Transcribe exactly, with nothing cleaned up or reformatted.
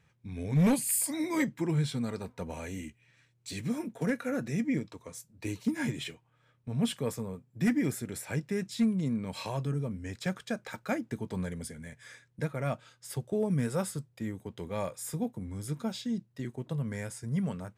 ものすごいプロフェッショナルだった場合、自分これからデビューとかできないでしょ。もしくはそのデビューする最低賃金のハードルがめちゃくちゃ高いってことになりますよね。だからそこを目指すっていうことがすごく難しいっていうことの目安にもなっ